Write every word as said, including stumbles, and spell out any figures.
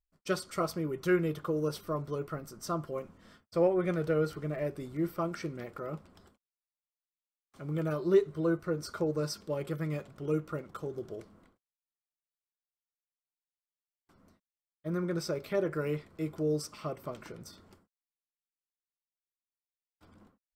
just trust me, we do need to call this from blueprints at some point. So what we're going to do is we're going to add the ufunction macro. And we're going to let blueprints call this by giving it blueprint callable. And then we're going to say category equals H U D functions.